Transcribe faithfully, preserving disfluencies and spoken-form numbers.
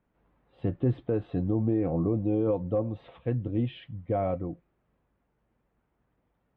Cette espèce est nommée en l'honneur d'Hans Friedrich Gadow.